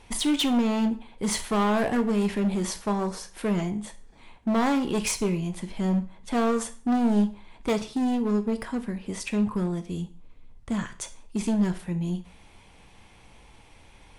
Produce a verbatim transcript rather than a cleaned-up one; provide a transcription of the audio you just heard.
Mister Germain is far away from his false friends. My experience of him tells me that he will recover his tranquility. That is enough for me.